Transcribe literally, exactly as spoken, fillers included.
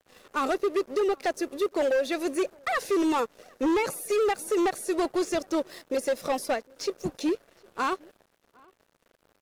en République démocratique du Congo. Je vous dis infiniment merci, merci, merci beaucoup, surtout M. François Tshisekedi. Hein?